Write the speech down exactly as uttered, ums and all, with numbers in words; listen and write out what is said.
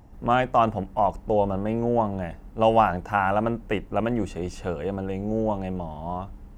ไม่ตอนผมออกตัวมันไม่ง่วงไงระหว่างทางแล้วมันติดแล้วมันอยู่เฉยๆมันเลยง่วงไงหมอ